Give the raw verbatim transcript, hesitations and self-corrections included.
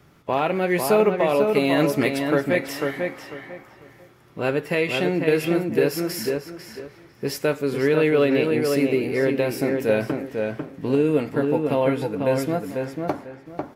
Bottom of your Bottom soda of bottle soda cans bottle makes cans perfect. Makes perfect. Levitation, Levitation bismuth, discs. discs. This stuff is this really, stuff really, really neat. You really see the iridescent, uh, uh, blue and purple blue colors, and purple of the bismuth. Of the bismuth.